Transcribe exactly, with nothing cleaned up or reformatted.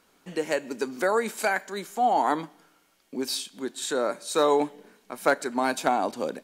head-to-head with the very factory farm, which, which uh, so affected my childhood.